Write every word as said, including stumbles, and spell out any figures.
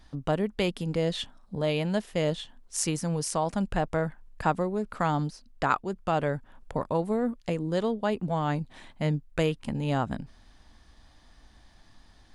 A buttered baking dish, lay in the fish, season with salt and pepper, cover with crumbs, dot with butter, pour over a little white wine, and bake in the oven.